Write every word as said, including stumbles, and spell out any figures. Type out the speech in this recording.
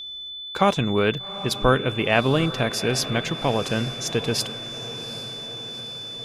Cottonwood is part of the Abilene, Texas Metropolitan Statistical Area.